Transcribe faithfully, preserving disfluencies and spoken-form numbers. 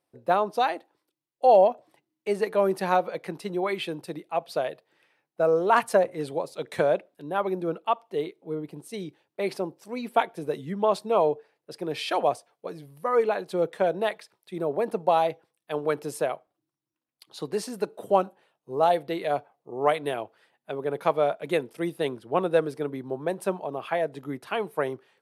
downside, or is it going to have a continuation to the upside? The latter is what's occurred, and now we're going to do an update where we can see, based on three factors that you must know, that's going to show us what is very likely to occur next, so you know when to buy and when to sell. So this is the quant live data right now, and we're going to cover, again, three things. One of them is going to be momentum on a higher degree time frame,